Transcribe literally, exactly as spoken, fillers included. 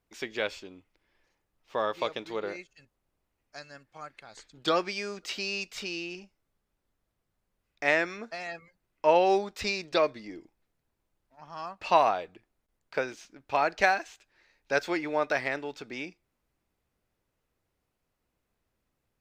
suggestion for our the fucking Twitter. And then podcast. W T T M O T W. Uh-huh. Pod. Because podcast, that's what you want the handle to be?